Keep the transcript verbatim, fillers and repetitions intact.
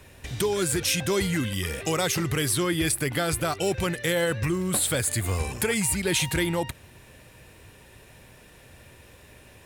douăzeci și doi iulie, orașul Brezoi este gazda Open Air Blues Festival. Trei zile și trei nopți